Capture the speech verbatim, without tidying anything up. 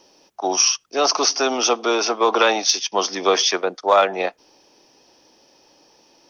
kurz. W związku z tym, żeby, żeby ograniczyć możliwości ewentualnie